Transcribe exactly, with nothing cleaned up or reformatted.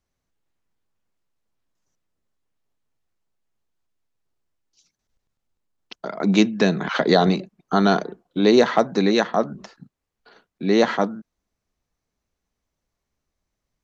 جدا. خ- يعني انا ليا حد ليا حد ليا حد